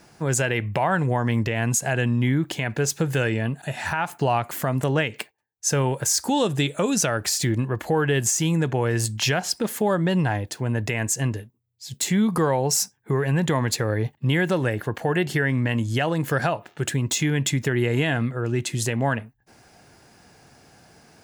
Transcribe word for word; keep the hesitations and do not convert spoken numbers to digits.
was at a barn warming dance at a new campus pavilion a half block from the lake. So a School of the Ozarks student reported seeing the boys just before midnight when the dance ended. So two girls who were in the dormitory near the lake reported hearing men yelling for help between two and two thirty a.m. early Tuesday morning.